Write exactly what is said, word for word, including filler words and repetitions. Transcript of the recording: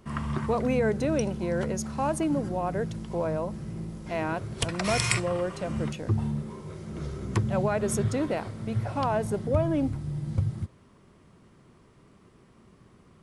What we are doing here is causing the water to boil at a much lower temperature. Now, why does it do that? Because the boiling